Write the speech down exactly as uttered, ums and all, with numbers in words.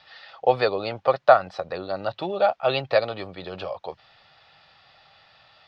ovvero l'importanza della natura all'interno di un videogioco.